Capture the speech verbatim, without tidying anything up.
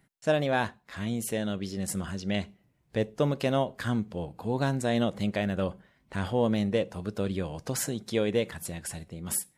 さらには会員制のビジネスもはじめ、ペット向けの漢方抗がん剤の展開など、多方面で飛ぶ鳥を落とす勢いで活躍されています。